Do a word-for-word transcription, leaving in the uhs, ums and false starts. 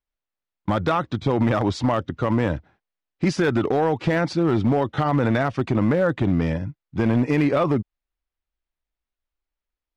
My doctor told me I was smart to come in. He said that oral cancer is more common in African American men than in any other